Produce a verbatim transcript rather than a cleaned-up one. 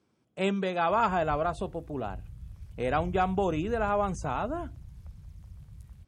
En Vega Baja, el Abrazo Popular era un jamboree de las avanzadas.